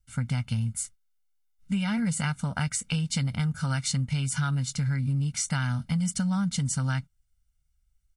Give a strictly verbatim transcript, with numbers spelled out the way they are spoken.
for decades. The Iris Apfel X H and M collection pays homage to her unique style and is to launch in select